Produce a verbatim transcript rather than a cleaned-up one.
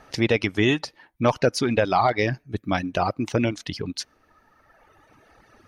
weder gewillt noch dazu in der Lage, mit meinen Daten vernünftig umzugehen.